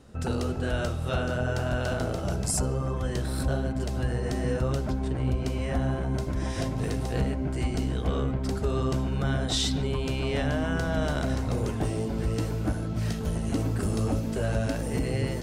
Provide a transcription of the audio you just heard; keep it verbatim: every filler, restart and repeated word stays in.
אותו דבר, עצור אחד ועוד פנייה בבית דירות קומה שנייה, עולה למדרגות האין